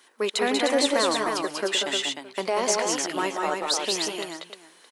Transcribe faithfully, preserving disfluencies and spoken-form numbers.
Return to this realm with your potion, and ask me my father's hand.